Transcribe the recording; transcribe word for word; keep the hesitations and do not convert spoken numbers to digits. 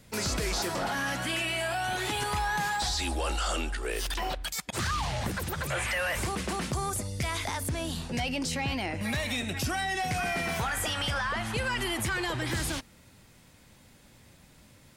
Station. Z one hundred. Let's do it. Who's that? That's me. Meghan Trainor. Meghan Trainor. Wanna see me live? You ready to turn up and have some